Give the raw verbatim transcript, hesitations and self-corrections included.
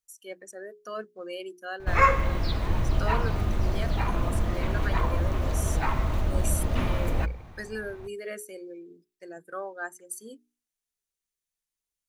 Es que a pesar de todo el poder y toda la pues, todo lo que tenía como Selena, la mayoría de los, este, pues, los líderes del- de las drogas y así,